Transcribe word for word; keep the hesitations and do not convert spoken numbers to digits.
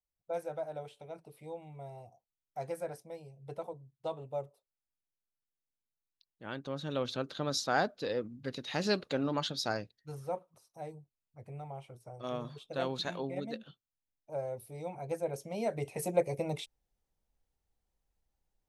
كذا بقى لو اشتغلت في يوم آه، اجازه رسميه بتاخد دبل برضه. يعني انت مثلا لو اشتغلت خمس ساعات آه، بتتحسب كأنهم عشر ساعات؟ بالظبط ايوه، اكنهم عشر ساعات، ولو اه طب اشتغلت وسا... يوم وده... كامل آه، في يوم اجازه رسميه بيتحسب لك اكنك